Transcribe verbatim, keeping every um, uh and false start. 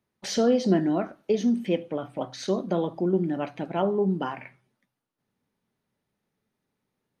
El psoes menor és un feble flexor de la columna vertebral lumbar.